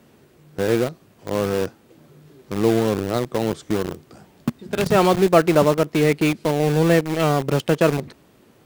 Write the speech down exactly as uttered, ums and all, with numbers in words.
रहेगा और लोगों का रुझान कांग्रेस की ओर लगता है। इस तरह से आम आदमी पार्टी दावा करती है कि उन्होंने भ्रष्टाचार मुक्त